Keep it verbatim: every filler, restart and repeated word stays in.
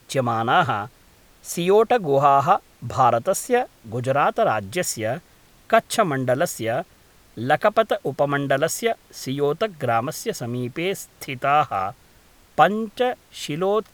उच्यमानाः सियोटगुहाः भारतस्य गुजरातराज्यस्य कच्छमण्डलस्य लकपतउपमण्डलस्य सियोतग्रामस्य समीपे स्थिताः पञ्च शिलाोत्